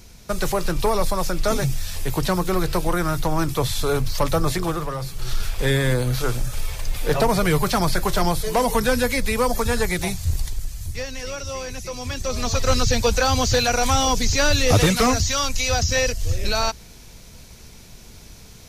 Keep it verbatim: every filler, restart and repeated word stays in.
Bastante fuerte en todas las zonas centrales. Escuchamos qué es lo que está ocurriendo en estos momentos, eh, faltando cinco minutos para las... Eh, estamos amigos, escuchamos, escuchamos. Vamos con Jan Giachetti, vamos con Jan Giachetti. Bien, Eduardo, en estos momentos nosotros nos encontrábamos en la ramada oficial, en la inauguración que iba a ser la...